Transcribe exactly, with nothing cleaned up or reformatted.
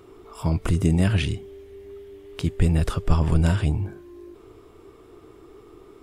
rempli d'énergie qui pénètre par vos narines.